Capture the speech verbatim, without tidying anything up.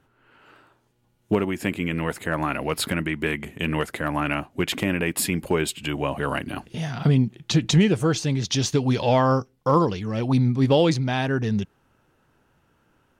What are we thinking in North Carolina? What's going to be big in North Carolina? Which candidates seem poised to do well here right now? Yeah, I mean, to, to me, the first thing is just that we are early, right? We, we've always mattered in the